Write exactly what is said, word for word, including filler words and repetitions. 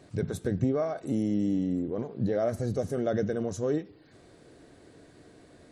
de perspectiva y, bueno, llegar a esta situación en la que tenemos hoy